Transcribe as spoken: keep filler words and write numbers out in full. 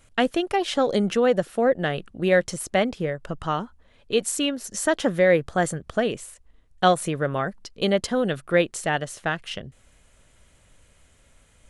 I think I shall enjoy the fortnight we are to spend here, Papa. It seems such a very pleasant place," Elsie remarked in a tone of great satisfaction.